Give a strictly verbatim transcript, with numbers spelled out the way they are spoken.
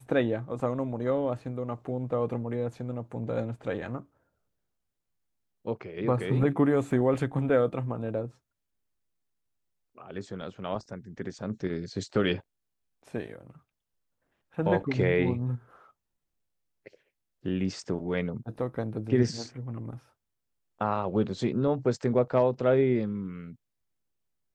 estrella. O sea, uno murió haciendo una punta, otro murió haciendo una punta de una estrella, ¿no? Ok, ok. Bastante curioso, igual se cuenta de otras maneras. Vale, suena, suena bastante interesante esa historia. Sí, bueno. Gente Ok, común. listo, bueno. Me toca entonces si tienes ¿Quieres? alguna más. Ah, bueno, sí. No, pues tengo acá otra de, mm,